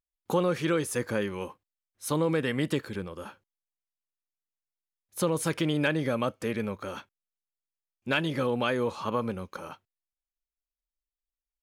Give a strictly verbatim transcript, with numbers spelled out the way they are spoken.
この広い世界をその目で見てくるのだ。その先に何が待っているのか、何がお前を阻むのか、